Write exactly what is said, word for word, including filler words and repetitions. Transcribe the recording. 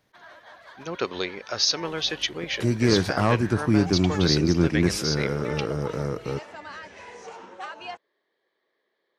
Notably, a similar situation is found in Herman's tortoises living in the same region.